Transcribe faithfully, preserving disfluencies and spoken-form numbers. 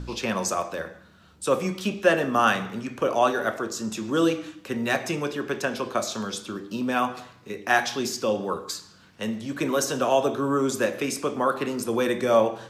channels out there. So if you keep that in mind and you put all your efforts into really connecting with your potential customers through email, it actually still works. And you can listen to all the gurus that Facebook marketing is the way to go.